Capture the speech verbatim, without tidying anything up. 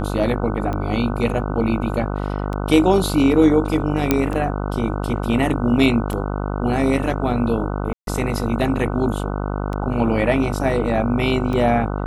sociales, porque también hay guerras políticas, que considero yo que es una guerra que, que tiene argumento, una guerra cuando eh, se necesitan recursos, como lo era en esa Edad Media,